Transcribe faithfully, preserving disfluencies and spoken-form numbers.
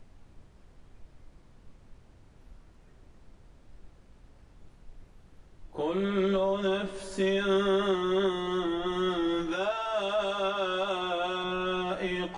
كل نفس ذائقة